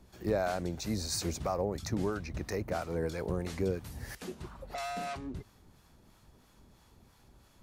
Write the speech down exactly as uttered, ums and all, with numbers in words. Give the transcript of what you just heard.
Yeah, I mean, Jesus, there's about only two words you could take out of there that were any good. Um,